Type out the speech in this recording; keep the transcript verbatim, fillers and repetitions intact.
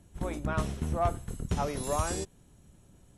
before he mounts the truck, how he runs.